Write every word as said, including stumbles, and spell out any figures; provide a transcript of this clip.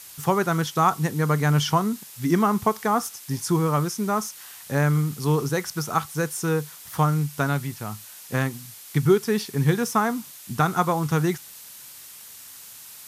Bevor wir damit starten, hätten wir aber gerne schon, wie immer im Podcast, die Zuhörer wissen das, ähm, so sechs bis acht Sätze von deiner Vita. Äh, gebürtig in Hildesheim, dann aber unterwegs